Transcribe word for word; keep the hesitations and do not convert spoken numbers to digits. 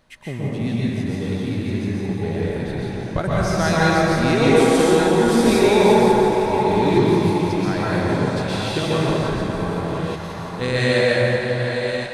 escondidas e descobertas, para que saibas que eu sou o Senhor, Deus de Israel, te chamando. É...